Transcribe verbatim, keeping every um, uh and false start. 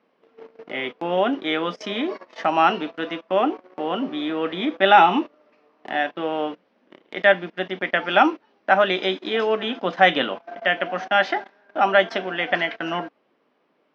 এই কোণ এওসি সমান বিপরীত কোণ কোণ বিওডি পেলাম। তো এটার বিপরীত এটা পেলাম, তাহলে এই এওডি কোথায় গেল, এটা একটা প্রশ্ন আসে। তো আমরা ইচ্ছে করলে এখানে একটা নোট